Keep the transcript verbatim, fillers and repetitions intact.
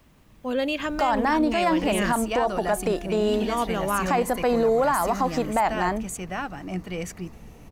โอ้แล้วนี่ถ้าก่อนหน้านี้ก็ยังเห็นทำตัวปกติดีรอบแล้วว่าใครจะไปรู้ล่ะว่าเขาคิดแบบนั้น